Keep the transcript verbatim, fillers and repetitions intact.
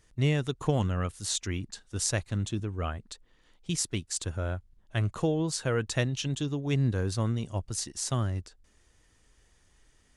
Near the corner of the street, the second to the right, he speaks to her and calls her attention to the windows on the opposite side.